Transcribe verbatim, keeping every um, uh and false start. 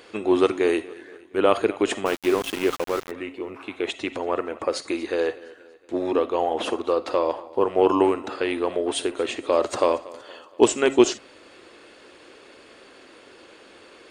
गुजर गए। बिलाखिर कुछ माहिरों से ये खबर मिली कि उनकी कश्ती भंवर में फंस गई है। पूरा गांव अफसुर्दा था और मोरलो इंतहाई गम गुस्से का शिकार था। उसने कुछ